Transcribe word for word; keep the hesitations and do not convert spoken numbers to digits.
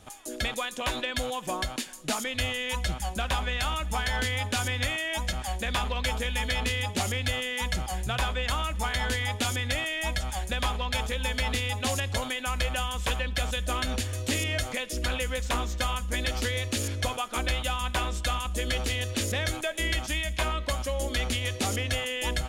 Me go and turn them over. Dominate, now that we all pirate. Dominate, them a go get eliminate. Dominate, now that we all pirate. Dominate, them a go get eliminate. Now they come in on the dance with them cassette on tape. Catch my lyrics and start penetrate. Go back on the yard and start imitate. Them the D J can't control me gate. Dominate,